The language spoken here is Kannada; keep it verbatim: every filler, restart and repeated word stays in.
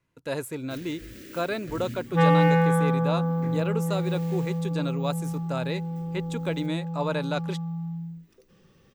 ತೆಹ್ಸಿಲ್ನಲ್ಲಿ ಕರೆನ್ ಬುಡಕಟ್ಟು ಜನಾಂಗಕ್ಕೆ ಸೇರಿದ ಎರಡು ಸಾವಿರಕ್ಕೂ ಹೆಚ್ಚು ಜನರು ವಾಸಿಸುತ್ತಾರೆ, ಹೆಚ್ಚು ಕಡಿಮೆ ಅವರೆಲ್ಲ ಕ್ರಿಶ್ಚಿಯನ್ನರಾಗಿದ್ದಾರೆ.